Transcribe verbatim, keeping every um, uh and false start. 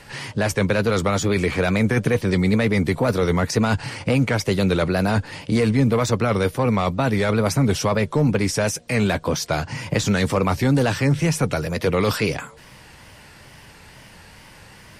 Las temperaturas van a subir ligeramente, trece de mínima y veinticuatro de máxima en Castellón de la Plana, y el viento va a soplar de forma variable, bastante suave, con brisas en la costa. Es una información de la Agencia Estatal de Meteorología.